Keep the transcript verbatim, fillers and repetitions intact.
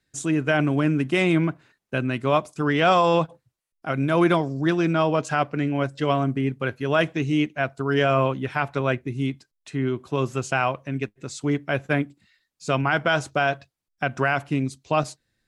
then win the game. Then they go up three oh. I know we don't really know what's happening with Joel Embiid, but if you like the Heat at three oh, you have to like the Heat to close this out and get the sweep, I think. So my best bet at DraftKings plus